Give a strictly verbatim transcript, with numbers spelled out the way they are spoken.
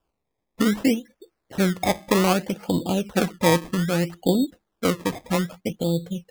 Schließlich kommt abgeleitet vom Alltagsdeutschen Wort Grund, welches Kampf bedeutet.